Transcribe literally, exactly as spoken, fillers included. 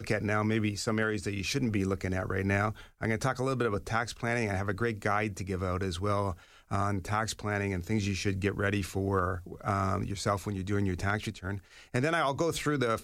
look at now, maybe some areas that you shouldn't be looking at right now. I'm going to talk a little bit about tax planning. I have a great guide to give out as well on tax planning and things you should get ready for um, yourself when you're doing your tax return. And then I'll go through the